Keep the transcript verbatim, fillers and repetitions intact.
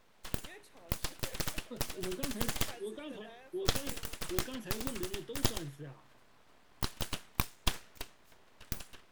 不，我刚才我刚才我刚我刚才问的那都算是啊。